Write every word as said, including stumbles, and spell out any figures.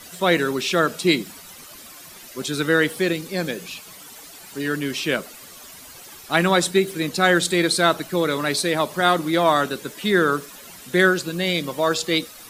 fighter with sharp teeth, which is a very fitting image for your new ship. I know I speak for the entire state of South Dakota when I say how proud we are that the pier bears the name of our state